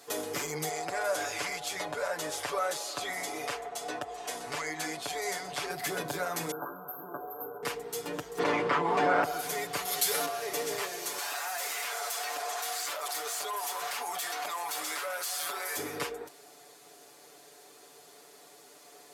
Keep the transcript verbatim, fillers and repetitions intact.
И меня, и тебя не спасти. Мы летим, детка, да мы никуда, никуда. Завтра снова будет новый рассвет.